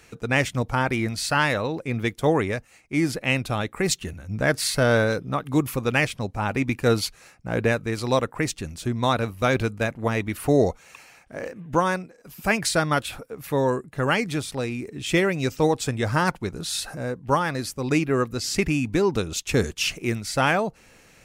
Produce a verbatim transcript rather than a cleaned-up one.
The National Party in Sale in Victoria is anti-Christian, and that's uh, not good for the National Party because no doubt there's a lot of Christians who might have voted that way before. Uh, Brian, thanks so much for courageously sharing your thoughts and your heart with us. Uh, Brian is the leader of the City Builders Church in Sale.